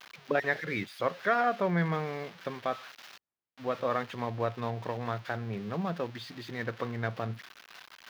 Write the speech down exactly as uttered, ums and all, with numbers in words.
Banyak resort kah atau memang tempat buat orang cuma buat nongkrong, makan, minum, atau bis di sini ada penginapan?